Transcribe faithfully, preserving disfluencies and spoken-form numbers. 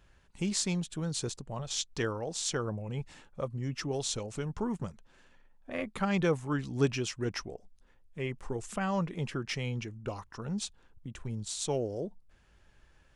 He seems to insist upon a sterile ceremony of mutual self-improvement, a kind of religious ritual, a profound interchange of doctrines between soul